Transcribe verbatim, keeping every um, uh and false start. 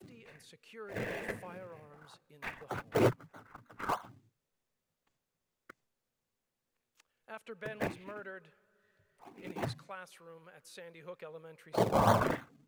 safety and security of firearms in the home. After Ben was murdered in his classroom at Sandy Hook Elementary School,